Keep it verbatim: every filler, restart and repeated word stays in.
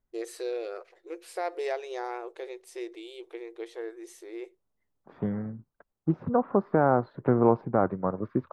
Pensa muito saber alinhar o que a gente seria, o que a gente gostaria de ser. Sim. E se não fosse a super velocidade, mano, você